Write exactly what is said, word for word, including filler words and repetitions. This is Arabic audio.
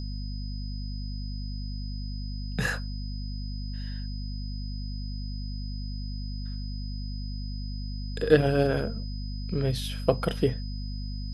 آه، مش فكر فيها.